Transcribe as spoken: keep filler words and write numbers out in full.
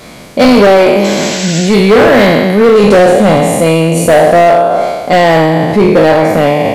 Anyway, urine really does kind of stain stuff up and poop and everything.